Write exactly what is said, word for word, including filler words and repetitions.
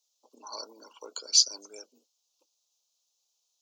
Kopenhagen erfolgreich sein werden.